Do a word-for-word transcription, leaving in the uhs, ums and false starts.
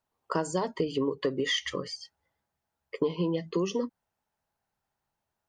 Казати йому тобі щось? Княгиня тужно